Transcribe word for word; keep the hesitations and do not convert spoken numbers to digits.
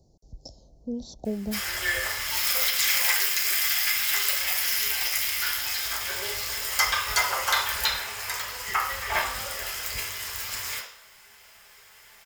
Минус куба.